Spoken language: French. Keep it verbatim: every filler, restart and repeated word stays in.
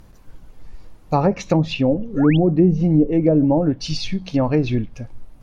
Par extension, le mot désigne également le tissu qui en résulte.